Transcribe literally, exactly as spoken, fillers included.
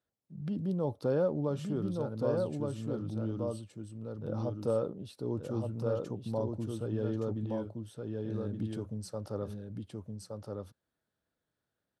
bir, bir noktaya ulaşıyoruz. Bir, bir noktaya yani bazı ulaşıyoruz. Yani bazı çözümler buluyoruz. Hatta işte o çözümler Hatta çok işte makulsa çözümler yayılabiliyor. Çok makulsa yayılabiliyor. Birçok insan tarafı birçok insan tarafı